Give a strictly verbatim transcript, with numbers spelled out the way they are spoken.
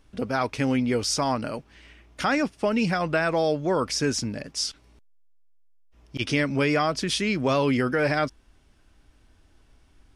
about killing Yosano. Kind of funny how that all works, isn't it? You can't wait Atsushi? Well, you're gonna have